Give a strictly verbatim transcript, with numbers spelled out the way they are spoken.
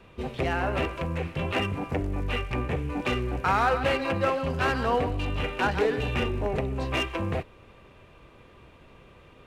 Child, I'll lay you down a note, a help you out.